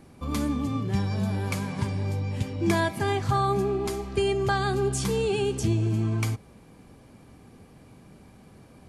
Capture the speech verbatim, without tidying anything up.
那彩虹的梦奇迹。